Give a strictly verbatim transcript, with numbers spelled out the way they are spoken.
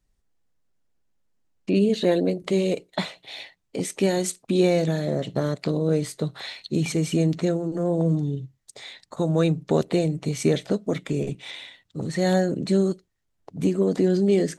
Sí, realmente es que es piedra de verdad todo esto y se siente uno mm, como impotente, ¿cierto? Porque, o sea, yo digo, Dios mío, es